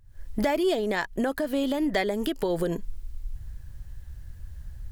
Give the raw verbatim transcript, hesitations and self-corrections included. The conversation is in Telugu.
దఱియైన నొకవేళఁ దలఁగి పోవున్.